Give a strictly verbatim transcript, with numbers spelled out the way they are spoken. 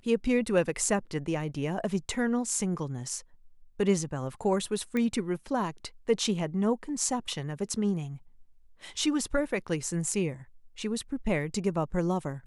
He appeared to have accepted the idea of eternal singleness, but Isabel, of course, was free to reflect that she had no conception of its meaning. She was perfectly sincere. She was prepared to give up her lover.